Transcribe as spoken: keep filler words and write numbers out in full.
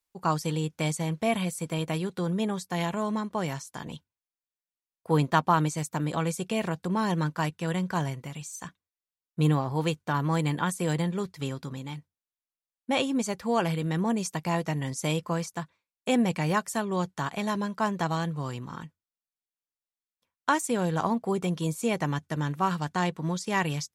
kuukausiliitteeseen perhesiteitä jutun minusta ja Rooman pojastani. Kuin tapaamisestamme olisi kerrottu maailmankaikkeuden kalenterissa. Minua huvittaa moinen asioiden lutviutuminen. Me ihmiset huolehdimme monista käytännön seikoista, emmekä jaksa luottaa elämän kantavaan voimaan. Asioilla on kuitenkin sietämättömän vahva taipumus järjestyä.